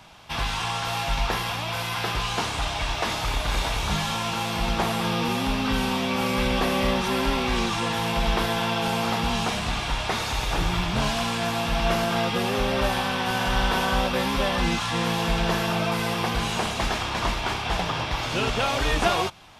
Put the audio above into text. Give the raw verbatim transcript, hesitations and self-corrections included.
The door is open.